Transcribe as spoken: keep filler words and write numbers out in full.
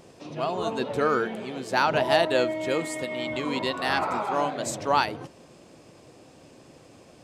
Well in the dirt. He was out ahead of Joosten. He knew he didn't have to throw him a strike.